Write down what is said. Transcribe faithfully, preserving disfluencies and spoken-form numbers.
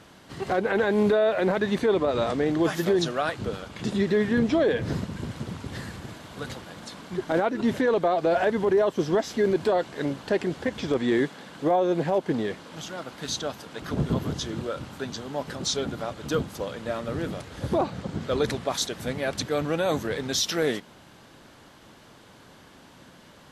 And and and, uh, and how did you feel about that? I mean, was I did felt you right, Burke. Did you did you enjoy it? A little bit. And how did you feel about that? Everybody else was rescuing the duck and taking pictures of you rather than helping you. I was rather pissed off that they couldn't be over to uh, things that were more concerned about the duck floating down the river. Well, the little bastard thing, he had to go and run over it in the stream.